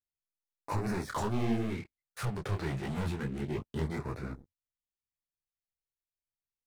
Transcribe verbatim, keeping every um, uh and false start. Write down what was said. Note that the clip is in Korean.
거기서 이제, 거기서부터도 이제 이어지는 얘기, 얘기거든.